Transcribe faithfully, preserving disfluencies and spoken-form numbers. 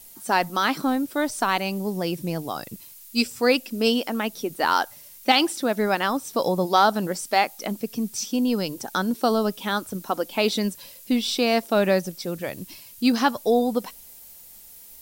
outside my home for a sighting will leave me alone. You freak me and my kids out. Thanks to everyone else for all the love and respect and for continuing to unfollow accounts and publications who share photos of children. You have all the